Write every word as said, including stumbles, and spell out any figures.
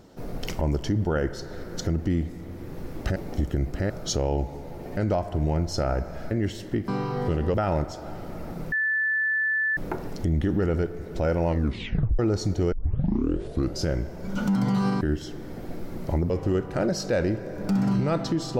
On the two brakes, it's going to be, you can pan, so hand off to one side, and your speaker is going to go balance. You can get rid of it, play it along, or listen to it. It's in. Here's on the bow through it, kind of steady, not too slow.